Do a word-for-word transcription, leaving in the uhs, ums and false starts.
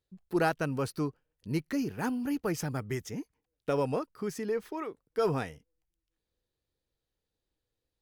पुरातन वस्तु निकै राम्रै पैसामा बेचेँ तब म खुसीले फुरुक्क भएँ।